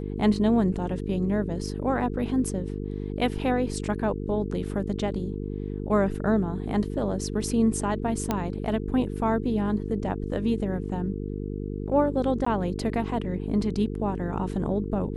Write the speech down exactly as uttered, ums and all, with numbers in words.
and no one thought of being nervous or apprehensive if Harry struck out boldly for the jetty, or if Irma and Phyllis were seen side by side at a point far beyond the depth of either of them, or little Dolly took a header into deep water off an old boat.